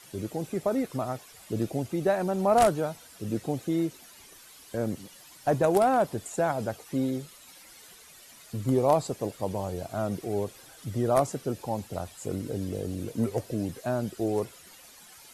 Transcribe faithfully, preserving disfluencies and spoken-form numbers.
بده يكون في فريق معك، بده يكون في دائما مراجع، بده يكون في أدوات تساعدك في دراسة القضايا and or دراسة الكونتراكتس العقود and or